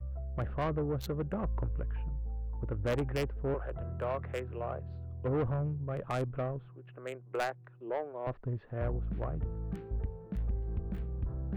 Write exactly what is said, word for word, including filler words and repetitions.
My father was of a dark complexion, with a very great forehead and dark hazel eyes, overhung by eyebrows which remained black long after his hair was white.